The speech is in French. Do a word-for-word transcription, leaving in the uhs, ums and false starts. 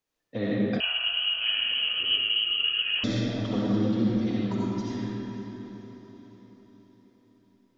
Elle entre le milieu et les côtes.